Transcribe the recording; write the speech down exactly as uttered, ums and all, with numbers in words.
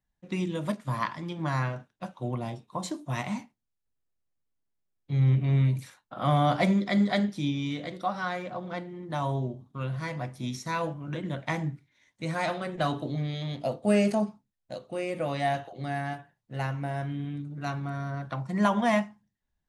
Tuy là vất vả nhưng mà các cụ lại có sức khỏe. Ừm, ừm. Ờ, anh anh anh chị anh có hai ông anh đầu rồi hai bà chị sau rồi đến lượt anh, thì hai ông anh đầu cũng ở quê thôi, ở quê rồi à, cũng à, làm à, làm à, trồng thanh long á em.